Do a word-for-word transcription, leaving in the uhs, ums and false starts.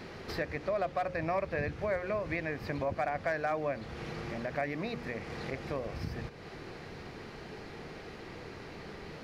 O sea que toda la parte norte del pueblo viene a desembocar acá el agua en, en la calle Mitre. Esto se